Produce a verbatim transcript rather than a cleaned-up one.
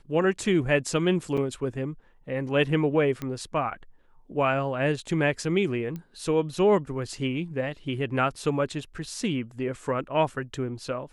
One or two had some influence with him and led him away from the spot, while as to Maximilian, so absorbed was he that he had not so much as perceived the affront offered to himself.